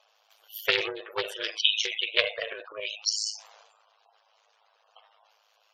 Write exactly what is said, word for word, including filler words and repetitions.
favored with her teacher to get better grades.